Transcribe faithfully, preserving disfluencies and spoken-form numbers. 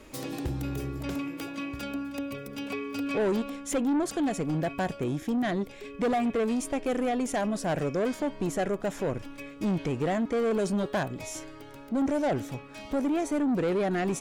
Hoy seguimos con la segunda parte y final de la entrevista que realizamos a Rodolfo Pisa Rocafort, integrante de Los Notables. Don Rodolfo, ¿podría hacer un breve análisis